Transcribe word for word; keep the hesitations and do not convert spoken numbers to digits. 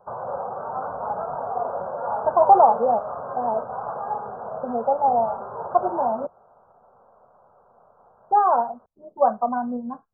แล้วเขาก็หล่อด้วยใช่เป็นไงก็หล่อเขาเป็นหมอก็มีส่วนประมาณนึงนะ